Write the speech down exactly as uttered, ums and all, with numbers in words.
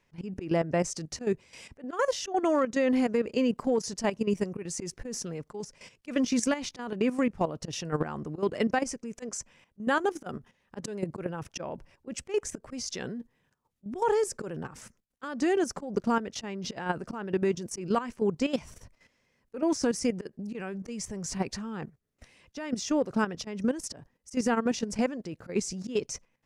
he'd be lambasted too. But neither Shaun nor Ardern have any cause to take anything Greta says personally, of course, given she's lashed out at every politician around the world and basically thinks none of them are doing a good enough job, which begs the question, what is good enough? Ardern has called the climate change, uh, the climate emergency, life or death, but also said that, you know, these things take time. James Shaw, the climate change minister, says our emissions haven't decreased yet.